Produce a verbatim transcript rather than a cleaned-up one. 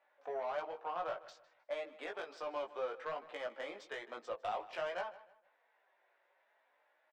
for Iowa products. And given some of the Trump campaign statements about China,